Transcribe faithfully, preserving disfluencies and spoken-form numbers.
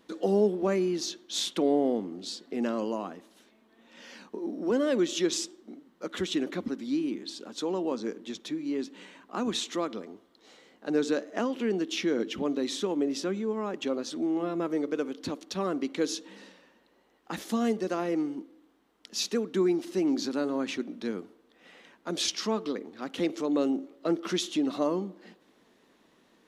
always storms in our life. When I was just a Christian a couple of years, that's all I was, just two years, I was struggling. And there was an elder in the church one day saw me and he said, "Are you all right, John?" I said, "Well, I'm having a bit of a tough time because I find that I'm still doing things that I know I shouldn't do. I'm struggling. I came from an unchristian home.